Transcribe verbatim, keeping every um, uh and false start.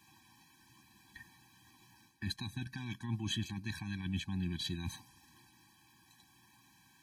Está cerca del campus Isla Teja de la misma universidad.